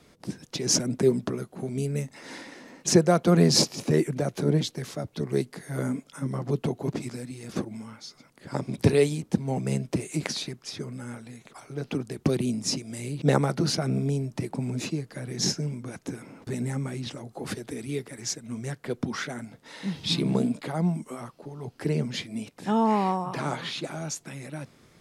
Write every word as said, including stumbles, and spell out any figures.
ce se întâmplă cu mine se datorește, datorește faptului că am avut o copilărie frumoasă. Am trăit momente excepționale alături de părinții mei. Mi-am adus aminte cum în fiecare sâmbătă veneam aici la o cofetărie care se numea Căpușan uh-huh. și mâncam acolo crem șnit. Oh. Da, și asta era